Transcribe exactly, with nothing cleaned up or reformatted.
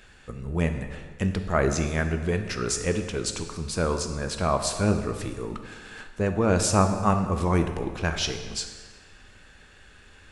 When enterprising and adventurous editors took themselves and their staffs further afield, there were some unavoidable clashings.